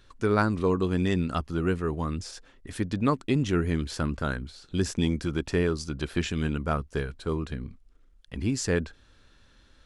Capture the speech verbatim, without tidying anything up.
The landlord of an inn up the river once, if it did not injure him sometimes, listening to the tales that the fishermen about there told him. And he said,